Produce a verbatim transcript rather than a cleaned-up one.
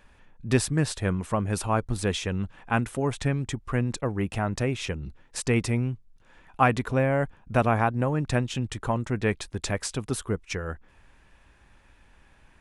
dismissed him from his high position and forced him to print a recantation, stating, "I declare that I had no intention to contradict the text of the Scripture."